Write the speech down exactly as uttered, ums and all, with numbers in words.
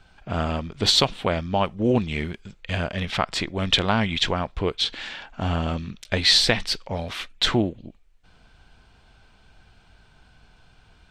um, the software might warn you, uh, and in fact it won't allow you to output um, a set of tool